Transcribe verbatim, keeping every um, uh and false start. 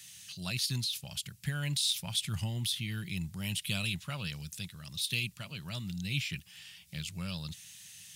licensed foster parents, foster homes here in Branch County, and probably, I would think, around the state, probably around the nation as well. And